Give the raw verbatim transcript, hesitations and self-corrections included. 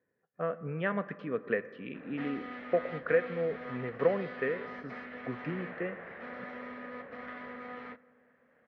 а, няма такива клетки или по-конкретно невроните с годините